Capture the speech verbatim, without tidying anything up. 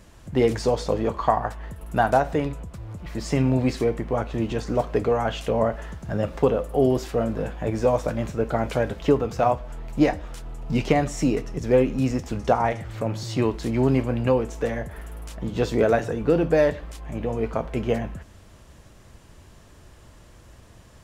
the exhaust of your car. Now that thing, if you've seen movies where people actually just lock the garage door and then put a hose from the exhaust and into the car and try to kill themselves, yeah, you can't see it. It's very easy to die from C O two. You wouldn't even know it's there, and you just realize that you go to bed and you don't wake up again.